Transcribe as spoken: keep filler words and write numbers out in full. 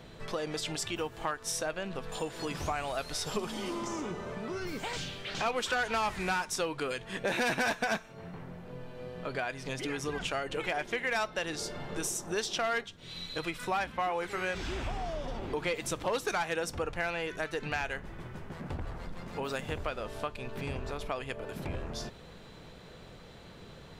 play Mister Mosquito Part seven, the hopefully final episode. And we're starting off not so good. Oh god, he's gonna do his little charge. Okay, I figured out that his this this charge, if we fly far away from him, okay, it's supposed to not hit us, but apparently that didn't matter. Or was I hit by the fucking fumes? I was probably hit by the fumes.